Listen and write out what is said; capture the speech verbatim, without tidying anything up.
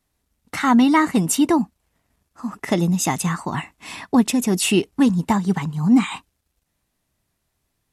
卡梅拉很激动。哦，可怜的小家伙儿，我这就去为你倒一碗牛奶。